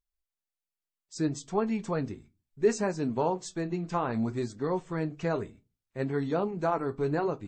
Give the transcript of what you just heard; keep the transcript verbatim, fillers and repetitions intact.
Since twenty twenty, this has involved spending time with his girlfriend Kelly and her young daughter Penelope.